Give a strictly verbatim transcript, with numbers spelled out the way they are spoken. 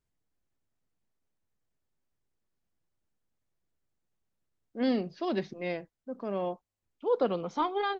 うん、そうですね。だから、どうだろうな、サンフラン